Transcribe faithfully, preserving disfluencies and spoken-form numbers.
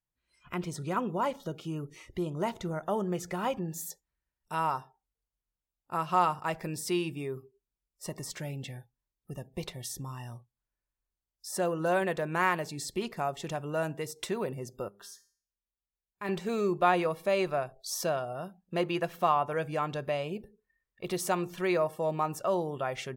And his young wife, look you, being left to her own misguidance. Ah, aha, I conceive you, said the stranger, with a bitter smile. So learned a man as you speak of should have learned this too in his books. And who, by your favour, sir, may be the father of yonder babe? It is some three or four months old, I should